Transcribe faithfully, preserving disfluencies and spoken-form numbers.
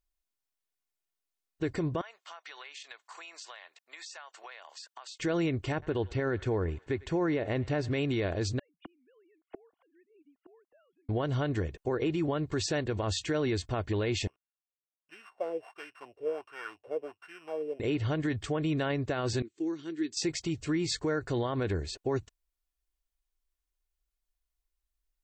The combined population of Queensland, New South Wales, Australian Capital Territory, Victoria and Tasmania is nineteen million four hundred eighty-four thousand one hundred, or eighty-one percent of Australia's population. These five states and territories cover two million eight hundred twenty-nine thousand four hundred sixty-three square kilometres, or